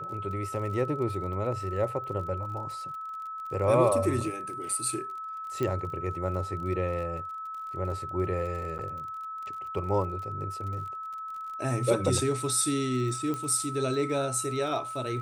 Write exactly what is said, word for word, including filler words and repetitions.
dal punto di vista mediatico, secondo me la Serie A ha fatto una bella mossa. Però è molto intelligente questo, sì. Sì, anche perché ti vanno a seguire, ti vanno a seguire cioè, tutto il mondo tendenzialmente. Eh, infatti, se io fossi, se io fossi della Lega Serie A farei